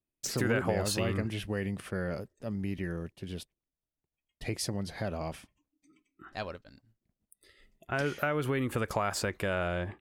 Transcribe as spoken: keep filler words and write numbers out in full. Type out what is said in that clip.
through that whole I was scene. Like, I'm just waiting for a, a meteor to just take someone's head off. That would have been. I I was waiting for the classic uh,